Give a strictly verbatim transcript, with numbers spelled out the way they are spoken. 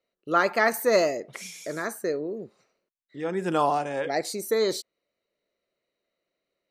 Like I said, and I said, ooh. You don't need to know all that. Like she said,